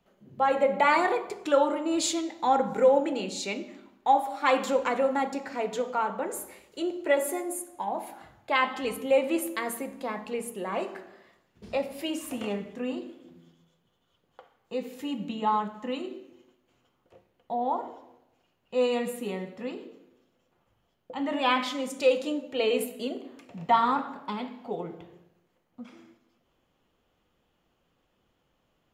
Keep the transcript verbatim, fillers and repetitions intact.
by the direct chlorination or bromination of hydro aromatic hydrocarbons in presence of catalyst, Lewis acid catalyst like F e C l three, F e B r three or A l C l three, and the reaction is taking place in dark and cold.